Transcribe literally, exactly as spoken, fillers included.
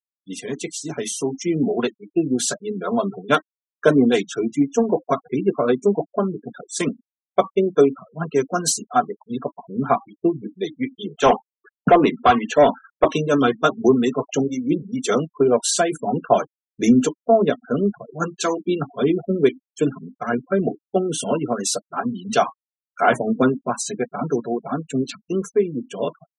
而且即使係訴諸武力，亦都要實現兩岸統一。近年嚟，隨住中國崛起以及係中國軍力嘅提升，北京對台灣嘅軍事壓力以及恐嚇亦都越嚟越嚴重。今年八月初，北京因為不滿美國眾議院議長佩洛西訪台，連續多日響台灣周邊海空域進行大規模封鎖以及實彈演習。解放軍發射嘅彈道導彈仲曾經飛越咗台